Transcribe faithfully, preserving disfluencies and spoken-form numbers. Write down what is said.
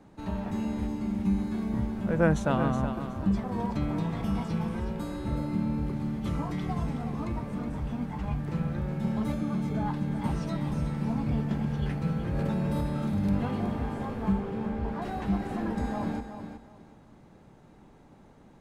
ありがとうございました。